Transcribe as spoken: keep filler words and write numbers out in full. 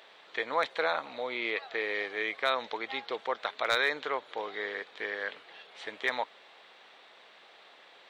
este, nuestra, muy este, dedicada un poquitito puertas para adentro, porque este, sentíamos